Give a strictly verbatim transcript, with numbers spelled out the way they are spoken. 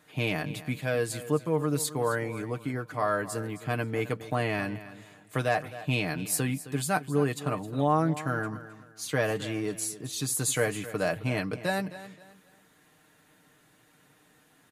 hand, because you flip over the scoring, you look at your cards, and then you kind of make a plan for that hand. So you, there's not really a ton of long-term strategy. It's it's just a strategy for that hand. But then